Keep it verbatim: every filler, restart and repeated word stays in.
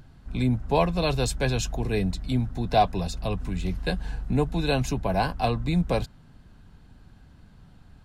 L'import de les despeses corrents imputables al projecte no podran superar el vint per cent